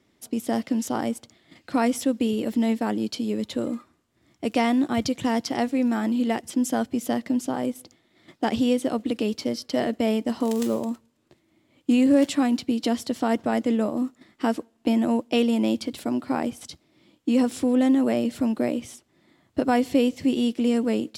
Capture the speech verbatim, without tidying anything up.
be circumcised, Christ will be of no value to you at all. Again, I declare to every man who lets himself be circumcised that he is obligated to obey the whole law. You who are trying to be justified by the law have been alienated from Christ. You have fallen away from grace, but by faith we eagerly await